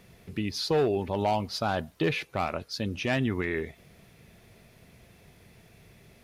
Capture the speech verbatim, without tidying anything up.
be sold alongside Dish products in January.